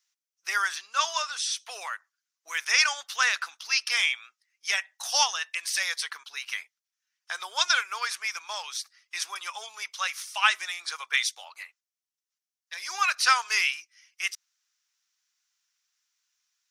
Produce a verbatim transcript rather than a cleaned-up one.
There is no other sport where they don't play a complete game, yet call it and say it's a complete game. And the one that annoys me the most is when you only play five innings of a baseball game. Now, you want to tell me it's